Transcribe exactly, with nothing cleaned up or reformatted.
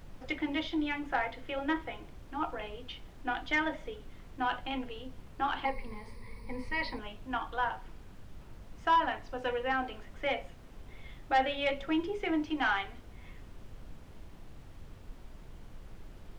to condition young Tsar to feel nothing, not rage, not jealousy, not envy, not happiness, and certainly not love. Silence was a resounding success. By the year twenty seventy-nine,